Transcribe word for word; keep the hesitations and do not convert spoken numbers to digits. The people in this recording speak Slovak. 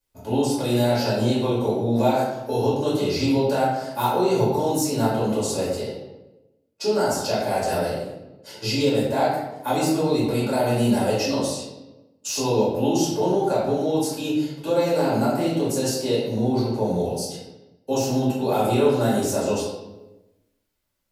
Plus prináša niekoľko úvah o hodnote života a o jeho konci na tomto svete. Čo nás čaká ďalej? Žijeme tak, aby sme boli pripravení na večnosť. Slovo plus ponúka pomôcky, ktoré nám na tejto ceste môžu pomôcť. O smútku a vyrovnaní sa so